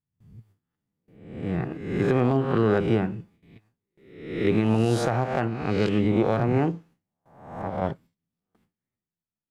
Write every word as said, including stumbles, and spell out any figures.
Ya, itu memang perlu latihan. Ingin mengusahakan agar menjadi orang yang hafal.